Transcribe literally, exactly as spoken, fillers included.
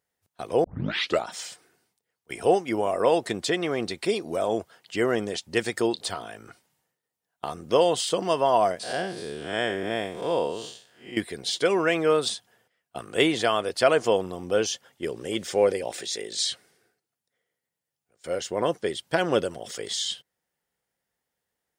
Hello, Strath. We hope you are all continuing to keep well during this difficult time. And though some of our oh, you can still ring us, and these are the telephone numbers you'll need for the offices. The first one up is Penwortham office.